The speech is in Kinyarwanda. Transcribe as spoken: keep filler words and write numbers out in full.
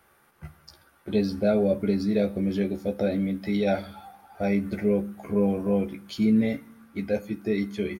Perezida wa Brezil akomeje gufata imiti ya hydrochloroquine idafite icyo ifasha